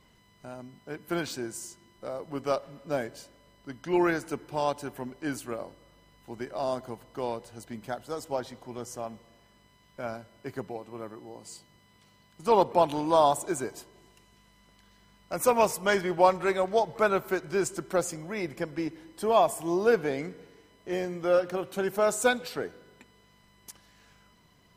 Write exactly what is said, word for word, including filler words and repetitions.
Um, it finishes uh, with that note. The glory has departed from Israel, for the ark of God has been captured. That's why she called her son uh, Ichabod, whatever it was. It's not a bundle of laughs, is it? And some of us may be wondering, and what benefit this depressing read can be to us living in the kind of twenty-first century.